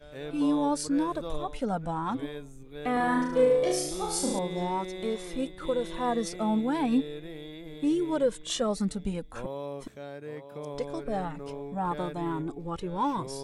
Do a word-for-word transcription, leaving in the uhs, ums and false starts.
He was not a popular bug, and it is possible that if he could have had his own way, he would have chosen to be a Stickleback rather than what he was.